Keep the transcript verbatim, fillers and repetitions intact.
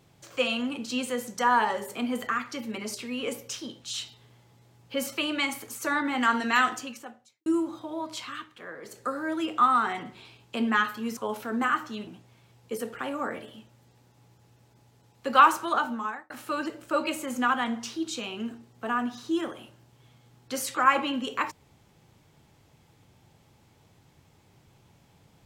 thing Jesus does in his active ministry is teach. His famous Sermon on the Mount takes up two whole chapters early on in Matthew's goal. For Matthew is a priority. The Gospel of Mark fo- focuses not on teaching, but on healing, describing the ex-